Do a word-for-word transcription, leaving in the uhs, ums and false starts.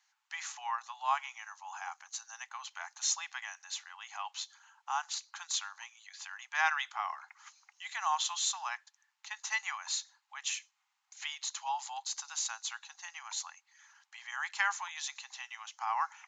before the logging interval happens, and then it goes back to sleep again. This really helps on conserving U thirty battery power. You can also select continuous, which feeds twelve volts to the sensor continuously. Be very careful using continuous power.